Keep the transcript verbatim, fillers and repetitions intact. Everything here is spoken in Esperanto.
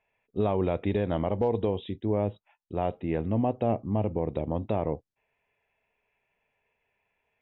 Laŭ la Tirena marbordo situas la tiel nomata Marborda Montaro.